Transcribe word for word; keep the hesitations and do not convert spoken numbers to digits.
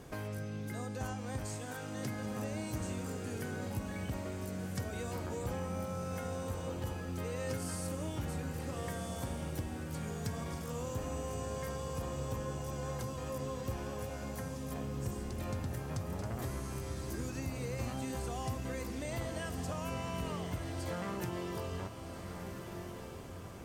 No direction in the things you do, for your world is soon to come to a close. Through the ages all great men have taught